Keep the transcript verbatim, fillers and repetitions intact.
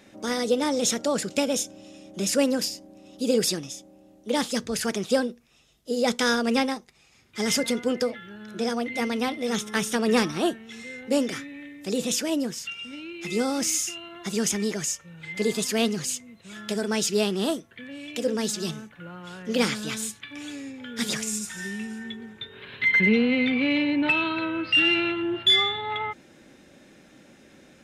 para llenarles a todos ustedes de sueños y de ilusiones. Gracias por su atención y hasta mañana a las ocho en punto de la, de la mañana, de las, hasta mañana, ¿eh? Venga, felices sueños. Adiós, adiós amigos, felices sueños. Que dormáis bien, ¿eh? Que durmáis bien. Gracias. Adiós.